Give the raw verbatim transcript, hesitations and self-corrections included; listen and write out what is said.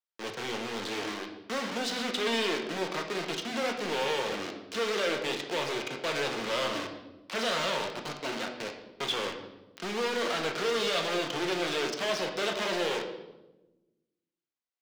뭐 돈이 없는 거지. 그럼 뭐 사실 저희 뭐 가끔 또 청자 같은 거 트럭에다 이렇게 싣고 와서 족발이라든가 하잖아요. 족발단지 앞에. 그렇죠. 그거는 아, 네, 그런 게 아무래도 돈이 되면 이제 사와서 때려 팔아서